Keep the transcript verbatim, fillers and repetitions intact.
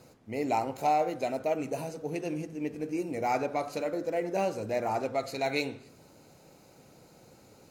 මේ ලංකාවේ ජනතාව නිදහස කොහෙද මෙතන තියෙන්නේ? රාජපක්ෂලාට විතරයි නිදහස. දැන් රාජපක්ෂලාගෙන්